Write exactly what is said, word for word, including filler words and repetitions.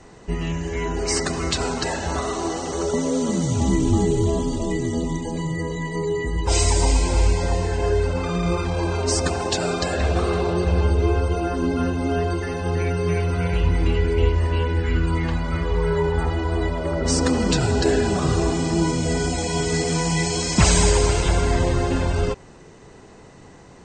Scooter down. Scooter down. Scooter down.